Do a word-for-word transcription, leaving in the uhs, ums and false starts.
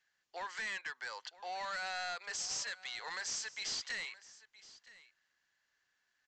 or Vanderbilt, or uh, Mississippi, or Mississippi State.